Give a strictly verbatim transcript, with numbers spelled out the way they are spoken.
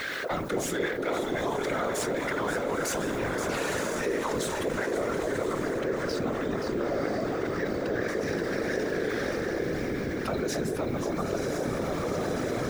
Antes de, de entrar a ese que por esa línea, eh, Jesús Torreta, realmente es una película que tal vez está mejor.